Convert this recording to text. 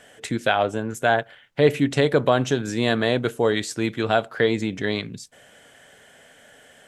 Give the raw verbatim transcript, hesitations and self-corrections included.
two thousands that, hey, if you take a bunch of Z M A before you sleep, you'll have crazy dreams.